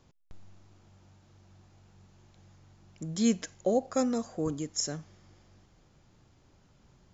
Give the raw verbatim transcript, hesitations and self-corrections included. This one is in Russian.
dead okko находится